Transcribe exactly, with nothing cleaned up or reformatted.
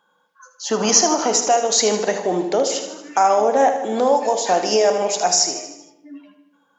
Si hubiésemos estado siempre juntos, ahora no gozaríamos así.